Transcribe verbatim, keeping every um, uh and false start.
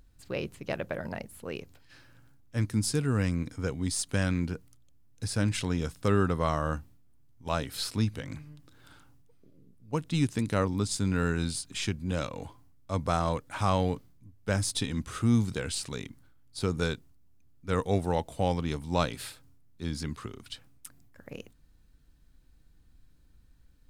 way to get a better night's sleep. And considering that we spend essentially a third of our life sleeping, mm-hmm. what do you think our listeners should know about how best to improve their sleep so that their overall quality of life is improved? Great.